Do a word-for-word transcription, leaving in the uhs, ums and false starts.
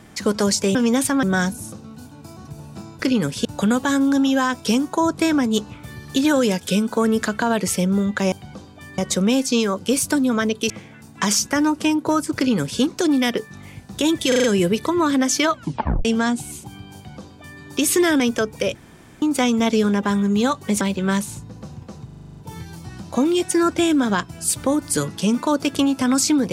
仕事をしている皆様にます。くりの日、この番組は健康をテーマに医療や健康に関わる専門家や著名人をゲストにお招き、明日の健康づくりのヒントになる元気を呼び込むお話をしています。リスナーにとって人材になるような番組を目指してまいります。今月のテーマはスポーツを健康的に楽しむで